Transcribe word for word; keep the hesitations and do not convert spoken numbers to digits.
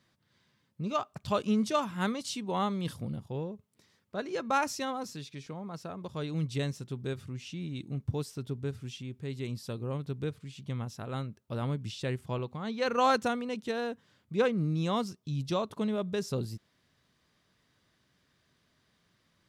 نگاه تا اینجا همه چی با هم میخونه خب، ولی یه بحثی هم هستش که شما مثلا بخوای اون جنس تو بفروشی، اون پست تو بفروشی، پیج اینستاگرام تو بفروشی که مثلا آدمای بیشتری فالو کنن، یه راهت هم اینه که بیای نیاز ایجاد کنی و بسازی.